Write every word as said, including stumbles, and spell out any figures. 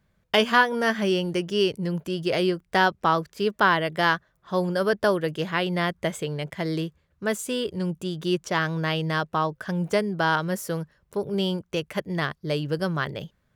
ꯑꯩꯍꯥꯛꯅ ꯍꯌꯦꯡꯗꯒꯤ ꯅꯨꯡꯇꯤꯒꯤ ꯑꯌꯨꯛꯇ ꯄꯥꯎ ꯆꯦ ꯄꯥꯔꯒ ꯍꯧꯅꯕ ꯇꯧꯔꯒꯦ ꯍꯥꯏꯅ ꯇꯁꯦꯡꯅ ꯈꯜꯂꯤ꯫ ꯃꯁꯤ ꯅꯨꯡꯇꯤꯒꯤ ꯆꯥꯡ ꯅꯥꯏꯅ ꯄꯥꯎ ꯈꯪꯖꯟꯕ ꯑꯃꯁꯨꯡ ꯄꯨꯛꯅꯤꯡ ꯇꯦꯛꯈꯠꯅ ꯂꯩꯕꯒ ꯃꯥꯟꯅꯩ꯫